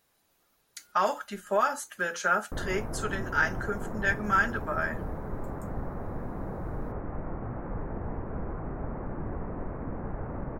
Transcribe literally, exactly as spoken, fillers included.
Auch die Forstwirtschaft trägt zu den Einkünften der Gemeinde bei.